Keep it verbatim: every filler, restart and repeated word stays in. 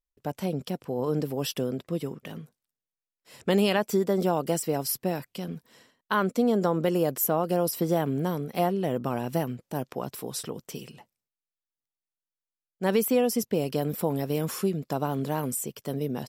att tänka på under vår stund på jorden. Men hela tiden jagas vi av spöken, antingen de beledsagar oss för jämnan eller bara väntar på att få slå till. När vi ser oss i spegeln fångar vi en skymt av andra ansikten vi mött